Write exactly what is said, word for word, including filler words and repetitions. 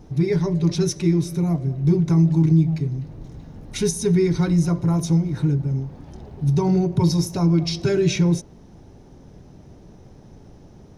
Wyjechał do czeskiej Ostrawy, był tam górnikiem. Wszyscy wyjechali za pracą i chlebem. W domu pozostały cztery siostry.